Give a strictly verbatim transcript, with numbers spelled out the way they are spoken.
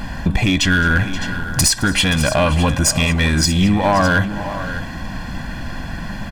pager description of what this game is. You are